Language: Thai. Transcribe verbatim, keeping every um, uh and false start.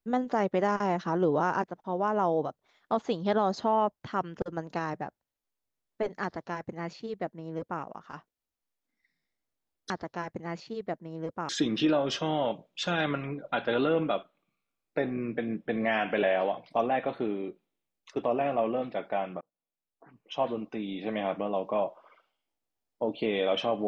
มั่นใจไปได้ค่ะหรือว่าอาจจะเพราะว่าเราแบบเอาสิ่งที่เราชอบทำจนมันกลายแบบเป็นอาจจะกลายเป็นอาชีพแบบนี้หรือเปล่าอะคะอาจจะกลายเป็นอาชีพแบบนี้หรือเปล่าสิ่งที่เราชอบใช่มันอาจจะเริ่มแบบเป็นเป็นเป็นงานไปแล้วอะตอนแรกก็คือคือตอนแรกเราเริ่มจากการแบบชอบดนตรีใช่ไหมครับแล้วเราก็โอเคเราชอบ